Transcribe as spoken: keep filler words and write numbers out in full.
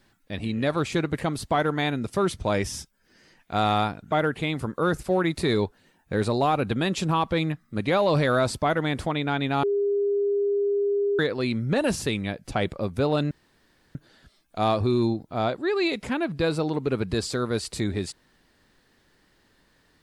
and he never should have become Spider-Man in the first place. Uh, Spider came from Earth forty-two. There's a lot of dimension hopping. Miguel O'Hara, Spider-Man twenty ninety-nine, menacing type of villain, uh, who uh, really it kind of does a little bit of a disservice to his